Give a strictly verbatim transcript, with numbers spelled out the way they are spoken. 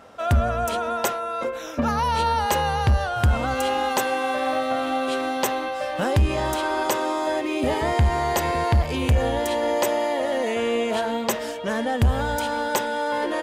La la la.